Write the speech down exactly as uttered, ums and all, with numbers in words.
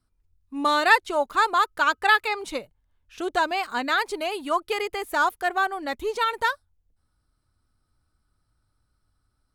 મારા ચોખામાં કાકરા કેમ છે? શું તમે અનાજને યોગ્ય રીતે સાફ કરવાનું નથી જાણતા?